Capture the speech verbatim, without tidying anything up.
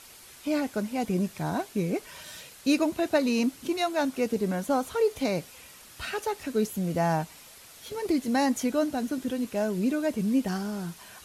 해야 할 건 해야 되니까. 예. 이공팔팔 님, 김혜영과 함께 들으면서 서리태 타작하고 있습니다. 힘은 들지만 즐거운 방송 들으니까 위로가 됩니다.